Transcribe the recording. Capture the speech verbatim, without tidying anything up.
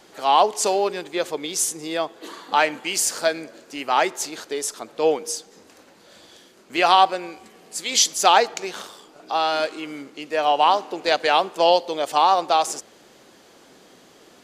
Grauzone und wir vermissen hier ein bisschen die Weitsicht des Kantons. Wir haben zwischenzeitlich äh, im, in der Erwartung der Beantwortung erfahren, dass es